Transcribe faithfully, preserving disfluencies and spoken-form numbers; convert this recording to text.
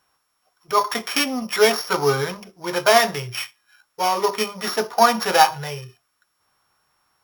Doctor King dressed the wound with a bandage while looking disappointed at me.